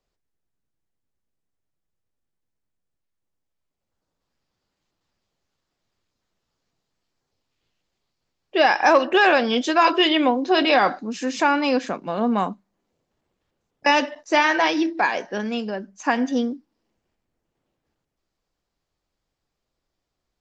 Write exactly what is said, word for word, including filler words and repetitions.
对啊，哎，对了，你知道最近蒙特利尔不是上那个什么了吗？在加拿大一百的那个餐厅，